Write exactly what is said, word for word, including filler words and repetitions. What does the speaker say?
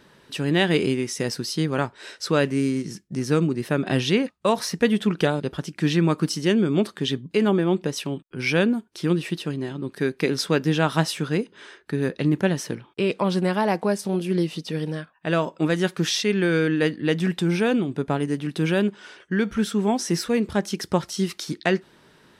urinaires et, et c'est associé, voilà, soit à des, des hommes ou des femmes âgés. Or, c'est pas du tout le cas. La pratique que j'ai, moi, quotidienne, me montre que j'ai énormément de patients jeunes qui ont des fuites urinaires. Donc, euh, qu'elles soient déjà rassurées qu'elle n'est pas la seule. Et en général, à quoi sont dues les fuites urinaires ? Alors, on va dire que chez le, l'adulte jeune, on peut parler d'adulte jeune, le plus souvent, c'est soit une pratique sportive qui altère